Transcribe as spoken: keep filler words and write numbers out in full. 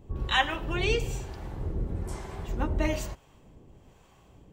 Allô, police? Je m'appelle...